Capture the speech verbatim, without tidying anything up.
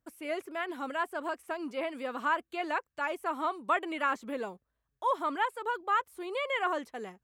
Salesman हमरा सभक सङ्ग जेहन व्यवहार केलक ताहिसँ हम बड्ड निराश भेलहुँ। ओ हमरा सभक बात सुनिए नहि रहल छलय।